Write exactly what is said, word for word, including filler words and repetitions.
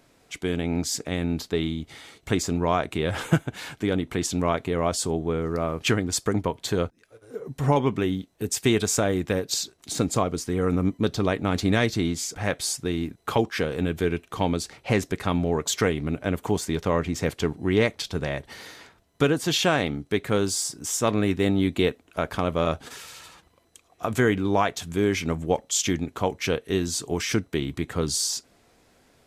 burnings and the police and riot gear. The only police and riot gear I saw were uh, during the Springbok tour. Probably it's fair to say that since I was there in the mid to late nineteen eighties, perhaps the culture, in inverted commas, has become more extreme. And, and of course the authorities have to react to that. But it's a shame because suddenly then you get a kind of a a very light version of what student culture is or should be, because